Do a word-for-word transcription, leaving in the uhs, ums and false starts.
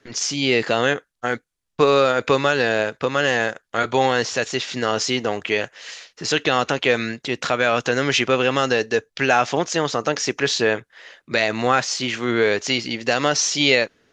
Si euh, quand même un pas, un pas mal, euh, pas mal euh, un bon incitatif financier. Donc, euh, c'est sûr qu'en tant que, hum, que travailleur autonome, j'ai pas vraiment de, de plafond. Tu sais, on s'entend que c'est plus, euh, ben moi, si je veux, euh, tu sais, évidemment, si euh,